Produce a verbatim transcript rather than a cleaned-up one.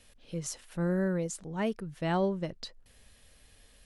His fur is like velvet.